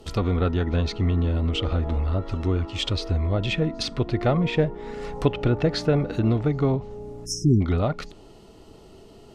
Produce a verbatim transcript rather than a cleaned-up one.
Podstawowym Radia Gdańskim imienia Janusza Hajduna. To było jakiś czas temu, a dzisiaj spotykamy się pod pretekstem nowego singla,